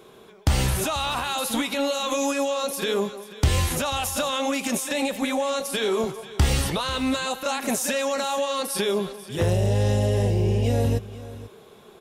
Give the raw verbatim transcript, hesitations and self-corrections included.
It's our house, we can love who we want to. It's our song, we can sing if we want to. It's my mouth, I can say what I want to. Yeah, yeah.